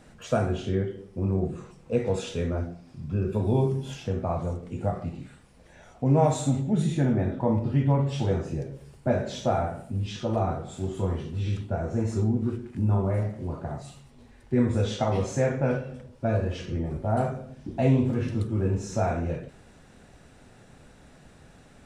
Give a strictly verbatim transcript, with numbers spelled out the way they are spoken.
que está a nascer um novo ecossistema de valor sustentável e competitivo. O nosso posicionamento como território de excelência para testar e escalar soluções digitais em saúde não é um acaso. Temos a escala certa para experimentar, a infraestrutura necessária